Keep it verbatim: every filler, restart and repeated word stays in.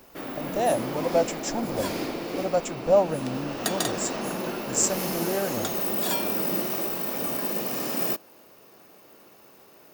And then, what about your trembling? What about your bell ringing in your illness, the semi-delirium?